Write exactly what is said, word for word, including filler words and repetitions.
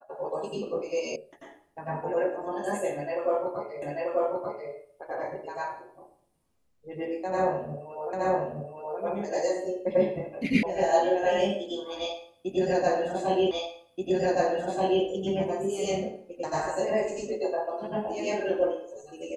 y porque tampoco le podemos hacer en el cuerpo porque en el cuerpo porque para criticar, ¿no? Yo le digo cada uno, cada uno, no me calles así, darle una ley y yo tratar de no salir, y yo tratar de no salir, y que me estás diciendo que te vas a hacer ejercicio y te estás tomando una tía, pero por eso así que